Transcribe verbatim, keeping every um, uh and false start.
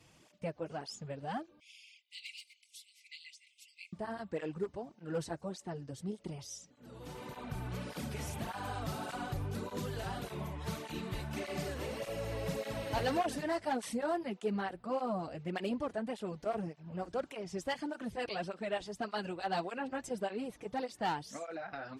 ¿Te acuerdas, verdad? Pero el grupo no lo sacó hasta el dos mil tres. Hablamos de una canción que marcó de manera importante a su autor, un autor que se está dejando crecer las ojeras esta madrugada. Buenas noches, David, ¿qué tal estás? Hola,